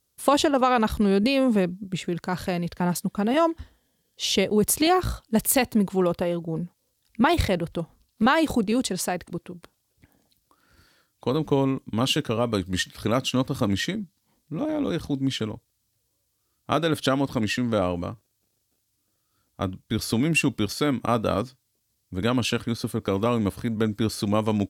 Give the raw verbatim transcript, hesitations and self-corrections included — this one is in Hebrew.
בסופו של דבר אנחנו יודעים, ובשביל כך נתכנסנו כאן היום, שהוא הצליח לצאת מגבולות הארגון. מה ייחד אותו? מה הייחודיות של סייד קוטוב? קודם כל, מה שקרה בתחילת שנות ה-חמישים, לא היה לו ייחוד משלו. עד אלף תשע מאות חמישים וארבע, הפרסומים שהוא פרסם עד אז, וגם השייך יוסף אל-קרדאווי מבחין בין פרסומיו